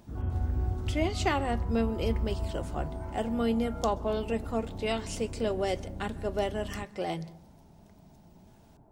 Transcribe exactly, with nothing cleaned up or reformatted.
Tria siarad mewn i'r meicroffon er mwyn i'r bobl recordio allu clywed ar gyfer y rhaglen.